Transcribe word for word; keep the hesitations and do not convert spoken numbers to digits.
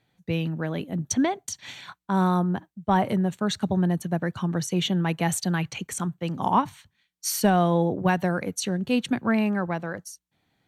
being really intimate. Um, but in the first couple minutes of every conversation, my guest and I take something off. So whether it's your engagement ring or whether it's